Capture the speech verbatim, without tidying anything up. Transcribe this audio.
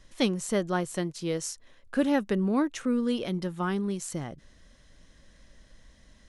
Nothing, said Licentius, could have been more truly and divinely said.